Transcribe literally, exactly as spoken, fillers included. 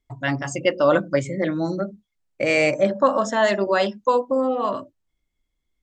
está en casi que todos los países del mundo. Eh, es po- o sea, de Uruguay es poco,